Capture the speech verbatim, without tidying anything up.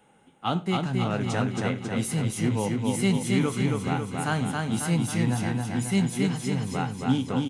安定感のあるジャンプでにせんじゅうご、にせんじゅうろくねんはさんい、にせんじゅうなな、にせんじゅうはちねんはにいと